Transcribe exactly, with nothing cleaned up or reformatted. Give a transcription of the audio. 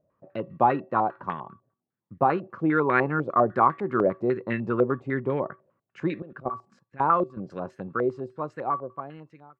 at Byte dot com. Byte clear liners are doctor-directed and delivered to your door. Treatment costs thousands less than braces, plus they offer financing options.